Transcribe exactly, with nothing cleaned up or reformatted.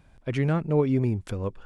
I do not know what you mean, Philip.